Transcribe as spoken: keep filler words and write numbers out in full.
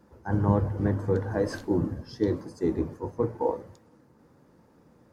And North Medford High School shared the stadium for football.